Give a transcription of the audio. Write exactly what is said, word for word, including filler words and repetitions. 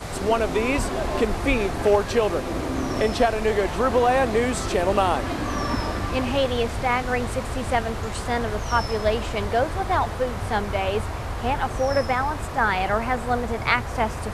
One of these can feed four children. In Chattanooga, Drew Balea, News Channel nine. In Haiti, a staggering sixty-seven percent of the population goes without food some days, can't afford a balanced diet, or has limited access to